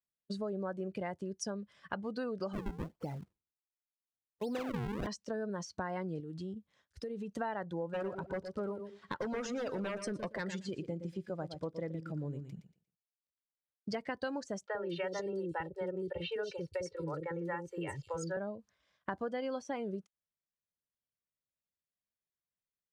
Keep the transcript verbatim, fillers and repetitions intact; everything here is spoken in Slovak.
svojim mladým kreatívcom a budujú dlhodobý vzťah. Umenie je nástrojom na spájanie ľudí, ktorý vytvára dôveru a podporu a umožňuje umelcom okamžite identifikovať potreby komunity. Vďaka tomu sa stali žiadanými partnermi pre široké spektrum organizácií a sponzorov a podarilo sa im vytvoriť